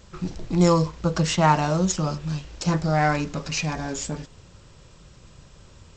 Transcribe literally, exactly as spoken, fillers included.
new Book of Shadows, or my temporary Book of Shadows sort of